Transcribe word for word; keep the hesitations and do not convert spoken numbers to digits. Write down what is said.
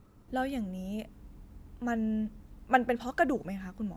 แล้วอย่างนี้มันมันเป็นเพราะกระดูกไหมคะคุณหมอ